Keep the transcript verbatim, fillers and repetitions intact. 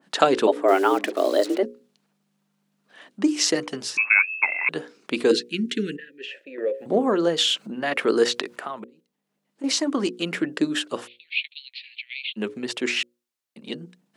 title for an article, isn't it? These sentences because into an atmosphere of more or less naturalistic comedy, they simply introduce a farcical exaggeration of Mister Sh's opinion